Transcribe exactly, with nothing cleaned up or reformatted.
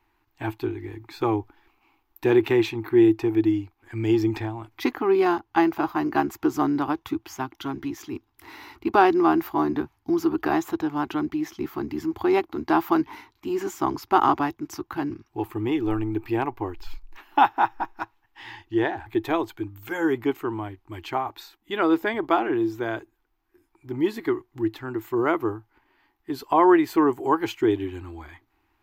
after the gig. So, dedication, creativity, amazing talent. Chick Corea, einfach ein ganz besonderer Typ, sagt John Beasley. Die beiden waren Freunde. Umso begeisterter war John Beasley von diesem Projekt und davon, diese Songs bearbeiten zu können. Well, for me, learning the piano parts. Yeah, I could tell it's been very good for my, my chops. You know, the thing about it is that the music of Return to Forever is already sort of orchestrated in a way.